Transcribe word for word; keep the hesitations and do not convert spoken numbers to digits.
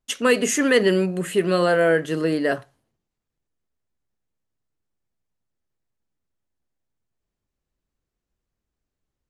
Çıkmayı düşünmedin mi bu firmalar aracılığıyla?